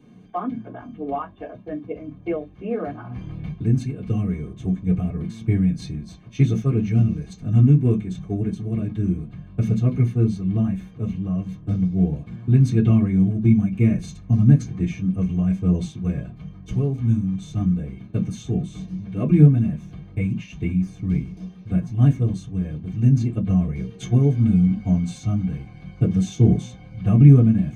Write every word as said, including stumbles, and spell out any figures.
fun for them to watch us and to instill fear in us. Lindsay Addario talking about her experiences. She's a photojournalist, and her new book is called It's What I Do, A Photographer's Life of Love and War. Lindsay Addario will be my guest on the next edition of Life Elsewhere, twelve noon Sunday at The Source, W M N F H D three. That's Life Elsewhere with Lindsay Addario, twelve noon on Sunday at The Source, W M N F